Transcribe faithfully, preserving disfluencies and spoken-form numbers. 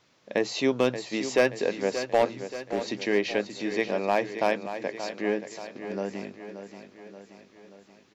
As humans, we sense and respond to situations using a lifetime of experience and learning.